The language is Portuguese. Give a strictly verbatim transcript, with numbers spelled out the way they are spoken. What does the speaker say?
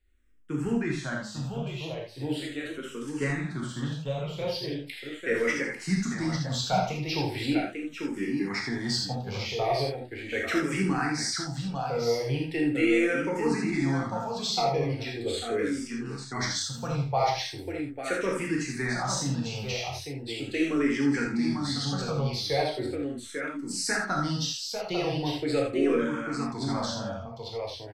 Tu vou deixar de ser. Vou deixar de ser. Vou ser quem as pessoas querem que eu seja. Quero que eu seja. Eu acho que aqui tu tem que buscar, tem que te ouvir. Tem que te ouvir. Eu acho que é esse ponto que a gente estava. É te ouvir mais. Te ouvir mais. Entender a tua voz interior. A tua voz sabe a medida das coisas. Eu acho que se tu for empático, se a tua vida tiver ascendente, se tu tem uma legião de amigos, se as coisas estão dando certo, as coisas estão dando certo, certamente tem alguma coisa boa nas tuas relações.